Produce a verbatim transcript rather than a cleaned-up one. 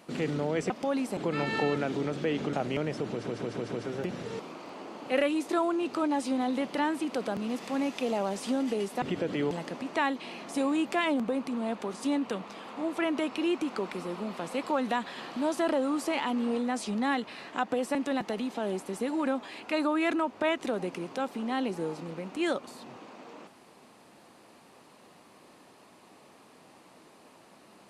Que no es la póliza con, con algunos vehículos, camiones o pues, pues, pues, pues, pues así. El Registro Único Nacional de Tránsito también expone que la evasión de esta equitativo en la capital se ubica en un veintinueve por ciento, un frente crítico que según Fasecolda no se reduce a nivel nacional, a pesar de la tarifa de este seguro que el gobierno Petro decretó a finales de dos mil veintidós.